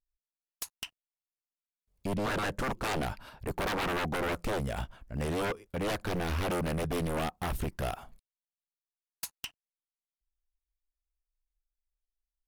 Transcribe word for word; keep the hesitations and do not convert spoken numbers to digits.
Iria rĩa Turkana rĩkoragwo rũgongo rwa Kenya na nĩrĩo rĩa kana harĩ ũnene thĩinĩ wa Afrika.